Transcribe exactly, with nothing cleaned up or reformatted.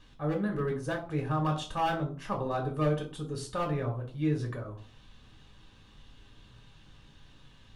I remember exactly how much time and trouble I devoted to the study of it years ago.